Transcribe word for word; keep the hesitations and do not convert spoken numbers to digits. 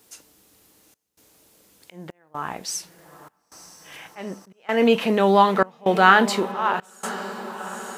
in their lives. And the enemy can no longer hold on to us